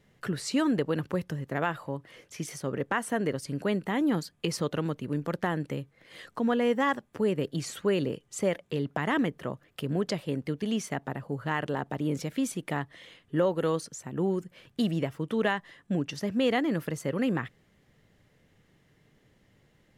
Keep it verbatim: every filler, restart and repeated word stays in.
exclusión de buenos puestos de trabajo, si se sobrepasan de los cincuenta años, es otro motivo importante. Como la edad puede y suele ser el parámetro que mucha gente utiliza para juzgar la apariencia física, logros, salud y vida futura, muchos se esmeran en ofrecer una imagen